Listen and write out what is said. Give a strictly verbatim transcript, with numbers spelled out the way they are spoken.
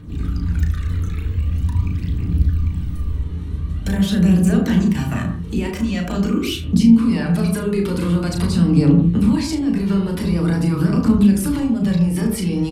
Proszę bardzo, pani kawa. Jak mija podróż? Dziękuję, bardzo lubię podróżować pociągiem. Właśnie nagrywam materiał radiowy o kompleksowej modernizacji linii